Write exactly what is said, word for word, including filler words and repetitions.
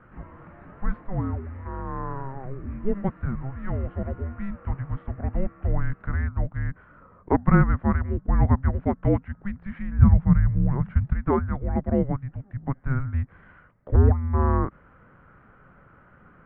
Questo è un, uh, un buon battello. Io sono convinto di questo prodotto e credo che a breve faremo quello che abbiamo fatto oggi qui in Sicilia, lo faremo al Centro Italia con la prova di tutti i battelli con... Uh,